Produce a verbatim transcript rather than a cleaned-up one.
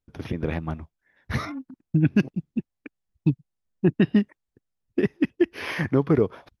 Tres cilindros en mano. No, pero